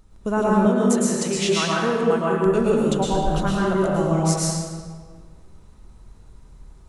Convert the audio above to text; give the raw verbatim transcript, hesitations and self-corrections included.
Without a moment's hesitation, I hurled my rope over the top and clambered up the bars.